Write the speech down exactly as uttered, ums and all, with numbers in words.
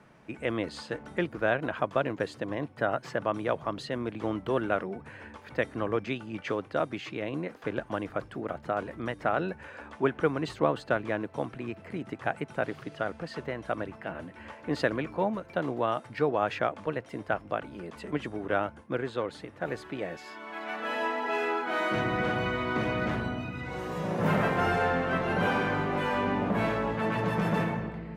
Emiss, il-Gvern ħabbar investiment ta' sebgħamija u ħamsin miljun dollaru f'teknoloġiji ġodda biex jgħin fil-manifattura tal-metall u l-Prim Ministru Awstraljan ikompli jikkritika it-tariffi tal-President Amerikan. Inselmilkom dan huwa ġewwa bulettin ta' aħbarijiet miġbura mir-riżorsi tal-S B S.